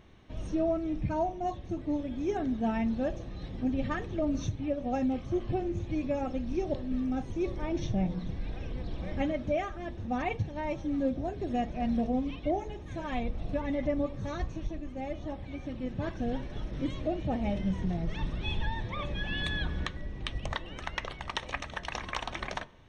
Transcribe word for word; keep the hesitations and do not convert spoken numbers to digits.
kaum noch zu korrigieren sein wird und die Handlungsspielräume zukünftiger Regierungen massiv einschränkt. Eine derart weitreichende Grundgesetzänderung ohne Zeit für eine demokratische gesellschaftliche Debatte ist unverhältnismäßig.